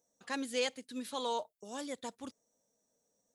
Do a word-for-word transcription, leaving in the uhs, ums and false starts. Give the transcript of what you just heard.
camiseta e tu me falou: "Olha, tá por